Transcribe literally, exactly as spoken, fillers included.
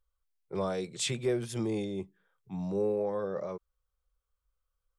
Like, she gives me more of